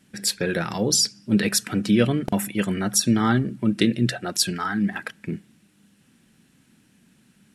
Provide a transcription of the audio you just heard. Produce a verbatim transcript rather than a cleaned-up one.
Geschäftsfelder aus und expandieren auf ihren nationalen und den internationalen Märkten.